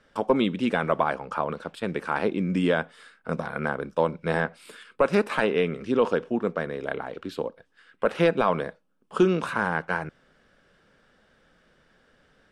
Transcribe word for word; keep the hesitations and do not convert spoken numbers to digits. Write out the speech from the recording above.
เขาก็มีวิธีการระบายของเขานะครับเช่นไปขายให้อินเดียต่างๆนานาเป็นต้นนะฮะประเทศไทยเองอย่างที่เราเคยพูดกันไปในหลายๆเอพิโซดประเทศเราเนี่ยพึ่งพาการ